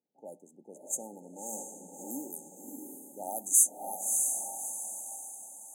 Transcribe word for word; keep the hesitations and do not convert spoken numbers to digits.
Quakers, because the Song of the Mount, God's